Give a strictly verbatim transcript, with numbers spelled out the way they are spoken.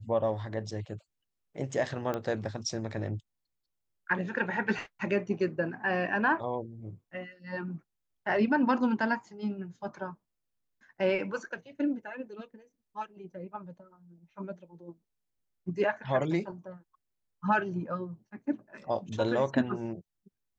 كبار او حاجات زي كده. انت اخر مره طيب دخلت سينما كان امتى؟ على فكرة بحب الحاجات دي جدا. آه، أنا اه. آم، تقريبا برضو من ثلاث سنين من فترة. آه، بص كان في فيلم بيتعرض دلوقتي كان اسمه هارلي تقريبا بتاع محمد رمضان. دي آخر حاجة هارلي. دخلتها. هارلي، اه فاكر، آه، اه مش ده اللي فاكرة هو اسمه بس. كان